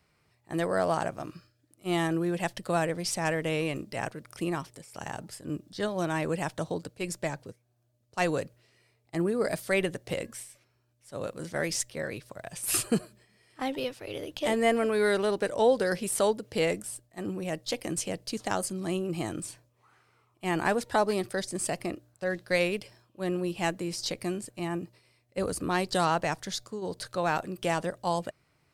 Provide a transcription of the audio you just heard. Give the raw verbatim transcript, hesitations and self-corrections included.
And there were a lot of them. And we would have to go out every Saturday, and Dad would clean off the slabs. And Jill and I would have to hold the pigs back with plywood. And we were afraid of the pigs, so it was very scary for us. I'd be afraid of the kids. And then when we were a little bit older, he sold the pigs, and we had chickens. He had two thousand laying hens. And I was probably in first and second, third grade when we had these chickens, and it was my job after school to go out and gather all the